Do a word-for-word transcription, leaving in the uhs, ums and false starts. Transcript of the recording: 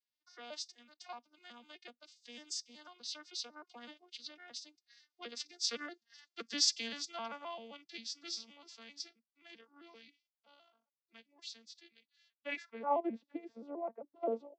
crust in the top of the mantle make up a thin skin on the surface of our planet, which is interesting way to consider it. But this skin is not at all one piece, and this is one of the things that made it really uh, make more sense to me. Basically, all these pieces are like a puzzle.